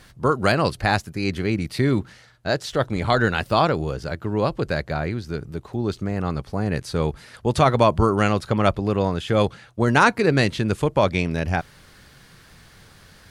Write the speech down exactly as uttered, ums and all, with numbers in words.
Burt Reynolds passed at the age of eighty-two. That struck me harder than I thought it was. I grew up with that guy. He was the, the coolest man on the planet. So we'll talk about Burt Reynolds coming up a little on the show. We're not going to mention the football game that happened.